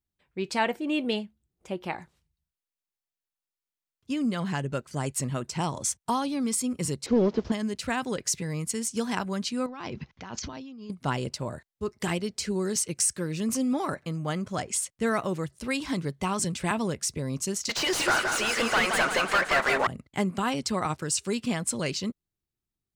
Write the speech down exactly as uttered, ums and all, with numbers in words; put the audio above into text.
Reach out if you need me. Take care. You know how to book flights and hotels. All you're missing is a tool to plan the travel experiences you'll have once you arrive. That's why you need Viator. Book guided tours, excursions, and more in one place. There are over three hundred thousand travel experiences to choose from, so you can find something for everyone. And Viator offers free cancellation